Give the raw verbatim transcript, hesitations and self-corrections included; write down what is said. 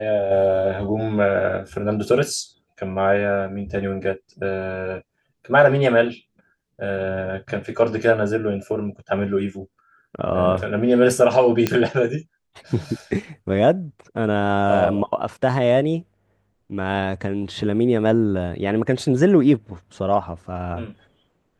آه، هجوم آه، فرناندو توريس. كان معايا مين تاني وينجات؟ آه، كان معايا لامين يامال. آه، كان في كارد كده نازل له انفورم، كنت عامل له ايفو. آه، اه. لامين يامال الصراحه هو بيه في اللعبه دي. بجد انا لما اه. وقفتها يعني ما كانش لامين يامال، يعني ما كانش نزل له ايفو بصراحة. ف مم.